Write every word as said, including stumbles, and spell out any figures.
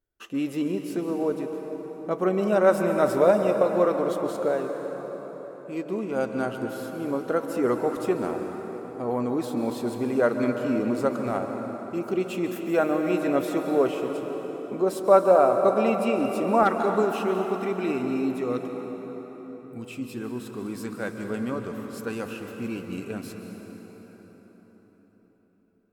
Единицы выводит, а про меня разные названия по городу распускает. Иду я однажды мимо трактира Кохтина, а он высунулся с бильярдным кием из окна и кричит в пьяном виде на всю площадь: «Господа, поглядите, марка, бывшая в употреблении, идет!» Учитель русского языка Пивомедов, стоявший в передней Энске,